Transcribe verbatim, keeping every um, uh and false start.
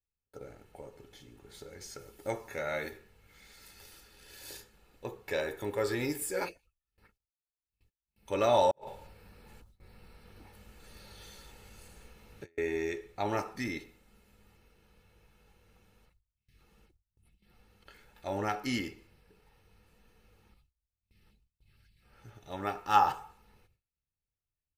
tre, quattro, cinque, sei, sette. Ok. Ok, con cosa inizia? Con la O. E ha una T, ha una I, ha una A.